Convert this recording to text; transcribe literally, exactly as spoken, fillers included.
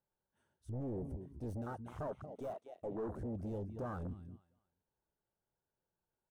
This move does not help get a Roku deal done.